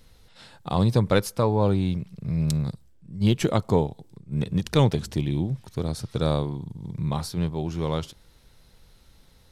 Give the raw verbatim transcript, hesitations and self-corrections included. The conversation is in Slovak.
A oni tam predstavovali niečo ako netkanú textíliu, ktorá sa teda masívne používala ešte